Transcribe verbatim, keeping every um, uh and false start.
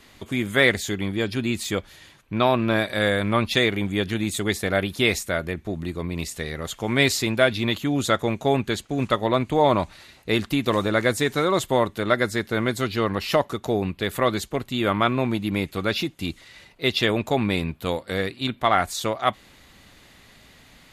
Qui verso il rinvio a giudizio non, eh, non c'è il rinvio a giudizio, questa è la richiesta del pubblico ministero. Scommesse, indagine chiusa con Conte spunta Colantuono è il titolo della Gazzetta dello Sport. La Gazzetta del Mezzogiorno, shock Conte, frode sportiva ma non mi dimetto da C T, e c'è un commento, eh, il palazzo ha